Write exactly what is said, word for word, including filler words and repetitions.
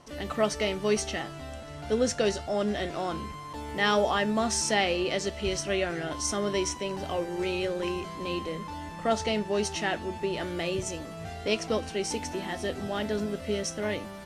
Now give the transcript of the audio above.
and cross-game voice chat. The list goes on and on. Now, I must say, as a P S three owner, some of these things are really needed. Cross-game voice chat would be amazing. The Xbox three sixty has it, why doesn't the P S three?